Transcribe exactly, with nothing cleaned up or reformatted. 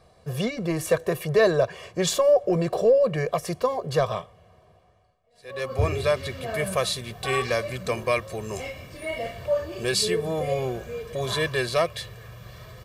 vie de certains fidèles. Ils sont au micro de Assitan Diarra. C'est des bons actes qui peuvent faciliter la vie tombale pour nous. Mais si vous posez des actes